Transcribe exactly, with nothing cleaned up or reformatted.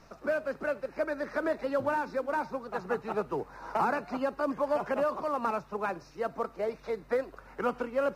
Espérate, espérate, déjame, déjame que yo verás, yo verás lo que te has metido tú. Ahora que yo tampoco creo con la mala astrugancia, porque hay gente... El otro día le